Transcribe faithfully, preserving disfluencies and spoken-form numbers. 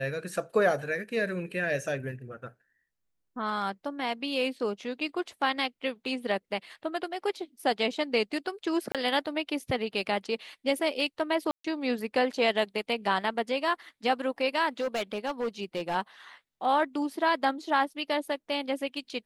रहेगा कि सबको याद रहेगा कि अरे उनके यहाँ ऐसा इवेंट हुआ था। हाँ, तो मैं भी यही सोच रही हूँ कि कुछ फन एक्टिविटीज रखते हैं। तो मैं तुम्हें कुछ सजेशन देती हूँ, तुम चूज कर लेना तुम्हें किस तरीके का चाहिए। जैसे एक तो मैं सोची हूँ म्यूजिकल चेयर रख देते हैं, गाना बजेगा, जब रुकेगा जो बैठेगा वो जीतेगा। और दूसरा दमश्रास भी कर सकते हैं, जैसे कि चिट